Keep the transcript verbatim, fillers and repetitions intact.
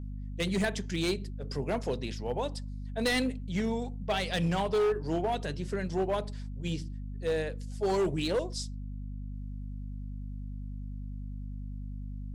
Then you have to create a program for this robot. And then you buy another robot, a different robot with uh, four wheels.